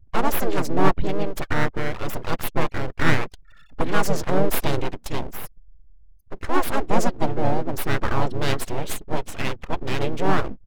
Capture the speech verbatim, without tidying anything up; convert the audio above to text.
Edison has no opinion to offer as an expert on art, but has his own standard of taste. Of course, I visit the Louvre and saw the old masters, which I could not enjoy.